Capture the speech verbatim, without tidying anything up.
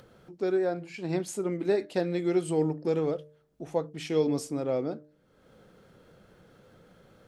Yani düşün, hamster'ın bile kendine göre zorlukları var. Ufak bir şey olmasına rağmen.